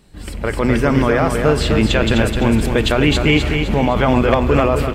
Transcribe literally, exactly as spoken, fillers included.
Preconizăm noi astăzi și din ceea ce ne spun specialiștii, vom avea undeva până la